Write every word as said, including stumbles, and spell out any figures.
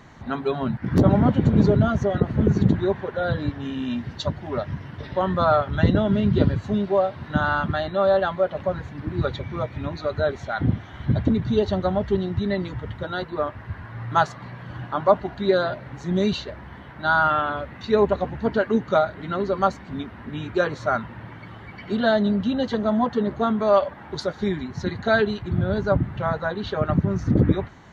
na mdomoni. Changamoto tulizonazo wanafunzi tuliopo Dari ni chakula, kwamba maeneo mengi yamefungwa na maeneo yale ambayo yatakuwa yamefunguliwa chakula kinauzwa ghali sana. Lakini pia changamoto nyingine ni upatikanaji wa mask, ambapo pia zimeisha, na pia utakapopata duka linauza mask ni, ni ghali sana. Ila nyingine changamoto ni kwamba usafiri. Serikali imeweza kutahadharisha wanafunzi tuliopo